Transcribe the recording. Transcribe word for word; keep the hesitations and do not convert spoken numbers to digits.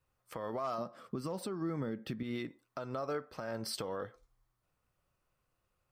For a while was also rumored to be another planned store.